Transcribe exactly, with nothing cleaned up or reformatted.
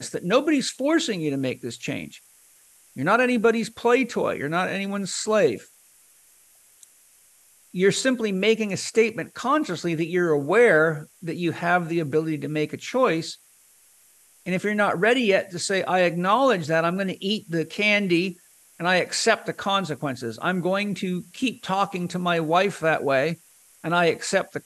that nobody's forcing you to make this change. You're not anybody's play toy. You're not anyone's slave. You're simply making a statement consciously that you're aware that you have the ability to make a choice. And if you're not ready yet to say, I acknowledge that I'm going to eat the candy and I accept the consequences. I'm going to keep talking to my wife that way and I accept the